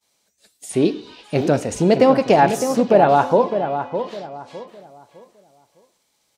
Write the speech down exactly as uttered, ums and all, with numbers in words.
¿Sí? Entonces, si me tengo que quedar súper abajo,